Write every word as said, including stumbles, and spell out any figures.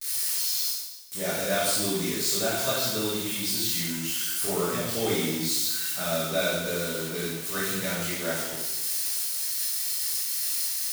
Yeah, it absolutely is. So that flexibility piece is huge for employees, uh, that the, the breaking down geographical